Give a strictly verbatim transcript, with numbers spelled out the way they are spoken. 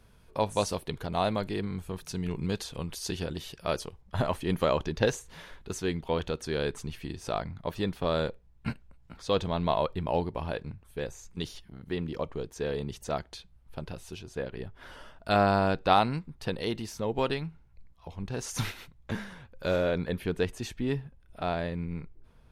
auch was auf dem Kanal mal geben, fünfzehn Minuten mit und sicherlich, also auf jeden Fall auch den Test. Deswegen brauche ich dazu ja jetzt nicht viel sagen. Auf jeden Fall sollte man mal im Auge behalten, wer es nicht, wem die Oddworld-Serie nicht sagt. Fantastische Serie. Äh, dann zehn achtzig Snowboarding, auch ein Test. äh, ein N vierundsechzig-Spiel, ein